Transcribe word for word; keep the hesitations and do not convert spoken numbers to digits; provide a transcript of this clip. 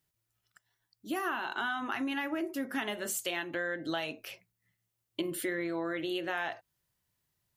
Yeah. Um, I mean, I went through kind of the standard, like, inferiority that